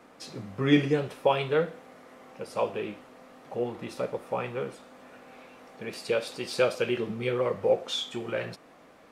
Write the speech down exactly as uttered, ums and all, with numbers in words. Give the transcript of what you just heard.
It's a brilliant finder. That's how they call these type of finders. There is just it's just a little mirror box, two lens.